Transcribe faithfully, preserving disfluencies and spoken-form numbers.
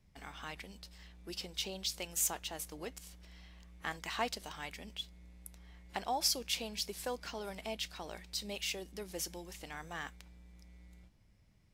in our hydrant, we can change things such as the width and the height of the hydrant, and also change the fill color and edge color to make sure that they're visible within our map.